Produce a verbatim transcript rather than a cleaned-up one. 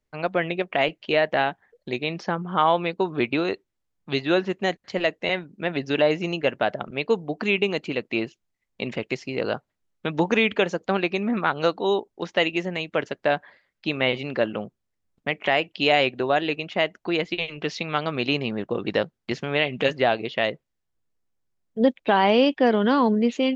मंगा पढ़ने की ट्राई किया था, लेकिन समहाउ मेरे को वीडियो विजुअल्स इतने अच्छे लगते हैं, मैं विजुअलाइज ही नहीं कर पाता। मेरे को बुक रीडिंग अच्छी लगती है इनफैक्ट इसकी जगह। मैं बुक रीड कर सकता हूँ, लेकिन मैं मांगा को उस तरीके से नहीं पढ़ सकता कि इमेजिन कर लूँ। मैं ट्राई किया एक दो बार, लेकिन शायद कोई ऐसी इंटरेस्टिंग मांगा मिली नहीं मेरे को अभी तक जिसमें मेरा इंटरेस्ट जागे शायद। तो ट्राई करो ना, ओमनी